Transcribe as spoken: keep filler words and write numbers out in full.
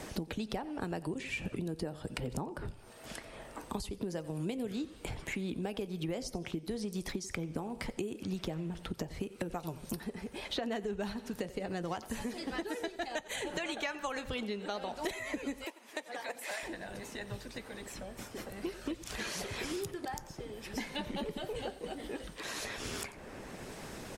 Donc Likam, à ma gauche, une auteure grève d'encre. Ensuite, nous avons Ménoli, puis Magali Duès, donc les deux éditrices grève d'encre, et Likam, tout à fait, euh, pardon, Chana Debat, tout à fait à ma droite. De Likam pour le prix d'une, pardon. C'est comme ça qu'elle a réussi à être dans toutes les collections.